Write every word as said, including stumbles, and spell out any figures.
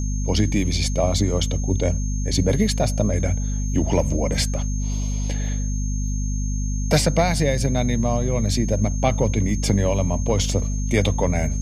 positiivisista asioista, kuten esimerkiksi tästä meidän juhlavuodesta. Tässä pääsiäisenä niin mä oon iloinen siitä, että mä pakotin itseni olemaan poissa tietokoneen